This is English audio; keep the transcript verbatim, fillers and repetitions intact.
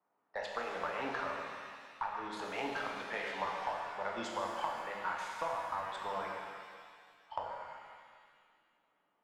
that's bringing in my income, I lose them income to pay for my apartment. When I lose my apartment, I thought I was going home.